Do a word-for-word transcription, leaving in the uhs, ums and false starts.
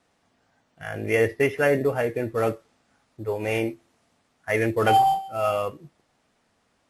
and we are specialized into Hyphen product domain, Hyphen product uh,